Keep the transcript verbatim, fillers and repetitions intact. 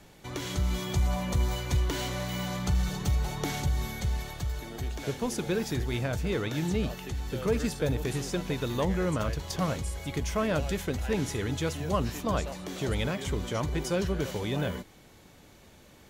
The possibilities we have here are unique. The greatest benefit is simply the longer amount of time. You can try out different things here in just one flight. During an actual jump, it's over before you know it.